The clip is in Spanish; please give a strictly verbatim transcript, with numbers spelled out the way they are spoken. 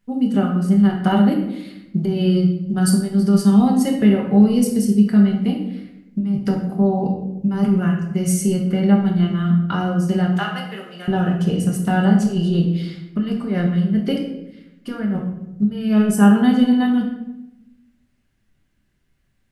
Mi trabajo es en la tarde, de más o menos dos a once, pero hoy específicamente me tocó madrugar de siete de la mañana a dos de la tarde, pero mira la hora que es, hasta ahora llegué. Ponle cuidado, imagínate que bueno, me avisaron ayer en la noche.